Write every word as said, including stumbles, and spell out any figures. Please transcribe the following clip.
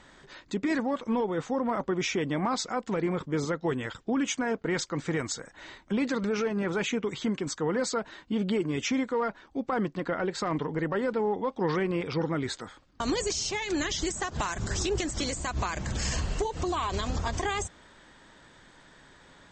Теперь вот новая форма оповещения масс о творимых беззакониях – уличная пресс-конференция. Лидер движения в защиту Химкинского леса Евгения Чирикова у памятника Александру Грибоедову в окружении журналистов. Мы защищаем наш лесопарк, Химкинский лесопарк, по планам от раз.